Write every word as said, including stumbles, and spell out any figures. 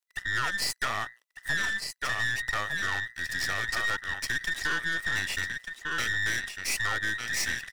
non-stop, non-stop background is designed to take care of your information and make your smarter decisions.